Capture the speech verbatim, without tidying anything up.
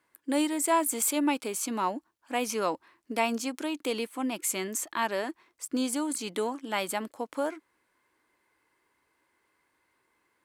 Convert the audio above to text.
नैरोजा जिसे मायथाइसिमाव रायजोआव दाइनजिब्रै टेलिफन एक्सचेन्ज आरो स्निजौ जिद' लाइजामख'फोर